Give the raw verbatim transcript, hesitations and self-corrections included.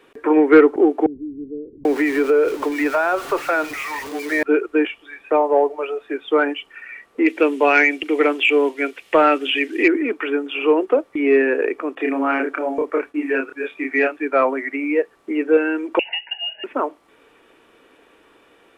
promover o convívio da, convívio da comunidade. Passamos os momentos da exposição de algumas associações e também do grande jogo entre padres e, e, e presidentes de junta, e, e continuar com a partilha deste evento e da alegria e da comunicação.